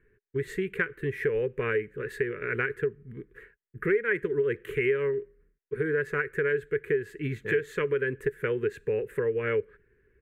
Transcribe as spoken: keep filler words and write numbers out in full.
we see Captain Shaw by, let's say, an actor. Gray and I don't really care who this actor is because he's yeah. just someone in to fill the spot for a while.